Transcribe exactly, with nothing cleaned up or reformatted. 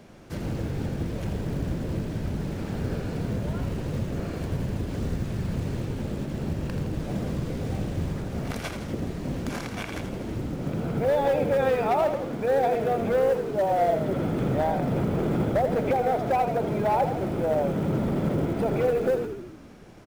Very, very hot, very dangerous. Uh, yeah. That's the kind of stuff that we like, but uh, it's okay.